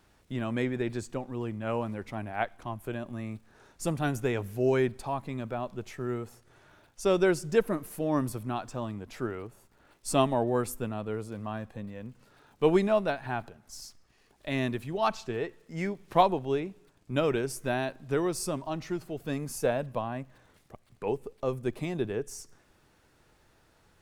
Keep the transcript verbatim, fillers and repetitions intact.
You know, maybe they just don't really know and they're trying to act confidently. Sometimes they avoid talking about the truth. So there's different forms of not telling the truth. Some are worse than others, in my opinion. But we know that happens. And if you watched it, you probably noticed that there was some untruthful things said by both of the candidates.